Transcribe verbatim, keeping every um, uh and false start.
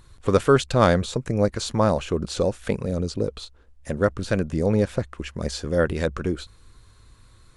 For the first time, something like a smile showed itself faintly on his lips, and represented the only effect which my severity had produced.